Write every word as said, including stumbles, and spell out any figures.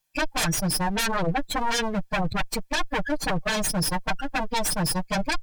Kết quả xổ số ba nguồn gốc trong năm được tường thuật trực tiếp từ các trường quay xổ số của các công ty xổ số kiến thức.